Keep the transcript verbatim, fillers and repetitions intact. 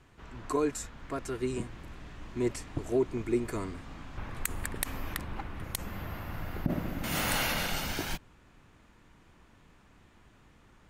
Goldbatterie mit roten Blinkern.